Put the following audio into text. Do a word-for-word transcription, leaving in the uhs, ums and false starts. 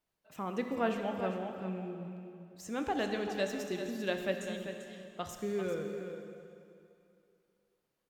Enfin, découragement vraiment, hem, c'est même pas de la démotivation, c'était plus de la fatigue parce que, heu